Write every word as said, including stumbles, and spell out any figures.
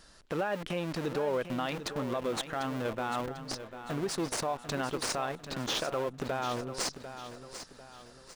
The lad came to the door at night when lovers crowned their vows, and whistled soft and out of sight and shadow of the boughs.